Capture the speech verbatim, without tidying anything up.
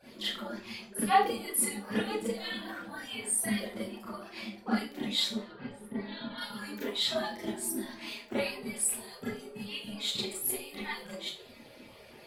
Згадається в грудях моє серденько. Ой, прийшла весна, ой, прийшла красна, принесла мені щастя й радощі.